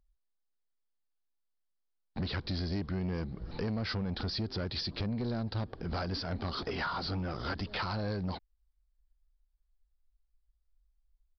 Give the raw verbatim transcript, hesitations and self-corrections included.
Mich hat diese Seebühne immer schon interessiert, seit ich sie kennengelernt habe, weil es einfach, ja, so eine radikal noch